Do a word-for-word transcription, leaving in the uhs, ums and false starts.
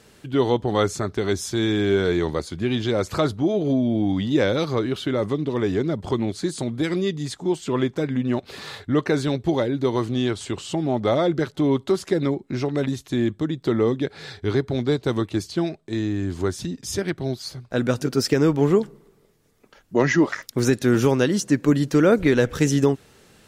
D'Europe, on va s'intéresser et on va se diriger à Strasbourg où hier, Ursula von der Leyen a prononcé son dernier discours sur l'état de l'Union. L'occasion pour elle de revenir sur son mandat. Alberto Toscano, journaliste et politologue, répondait à vos questions et voici ses réponses. Alberto Toscano, bonjour. Bonjour. Vous êtes journaliste et politologue, la présidente